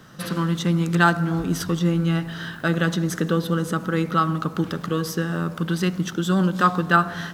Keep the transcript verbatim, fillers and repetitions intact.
prostorno uređenje, gradnju, ishođenje građevinske dozvole za projekt glavnog puta kroz poduzetničku zonu, tako da